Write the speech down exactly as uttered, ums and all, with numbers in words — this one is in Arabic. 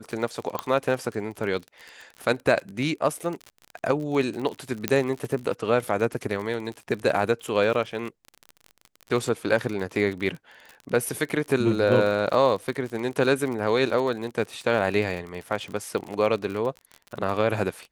قلت لنفسك واقنعت نفسك ان انت رياضي. فانت دي اصلا اول نقطة البداية، ان انت تبدأ تغير في عاداتك اليومية، وان انت تبدأ عادات صغيرة عشان توصل في الاخر لنتيجة كبيرة. بس فكرة ال بالظبط. اه فكرة ان انت لازم الهوية الاول ان انت تشتغل عليها، يعني ما ينفعش بس مجرد اللي هو انا هغير هدفي.